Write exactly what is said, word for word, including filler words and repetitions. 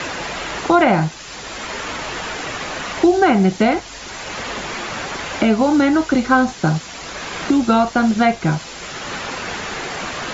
Ωραία. Πού μένετε? Εγώ μένω Κρυχάστα. Του Γόταν δέκα.